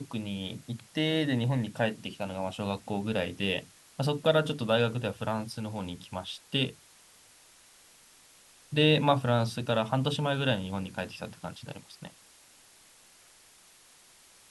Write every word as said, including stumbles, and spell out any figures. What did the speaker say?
クに行って、で、日本に帰ってきたのがまあ小学校ぐらいで、まあ、そこからちょっと大学ではフランスの方に行きまして、で、まあフランスから半年前ぐらいに日本に帰ってきたって感じになりますね。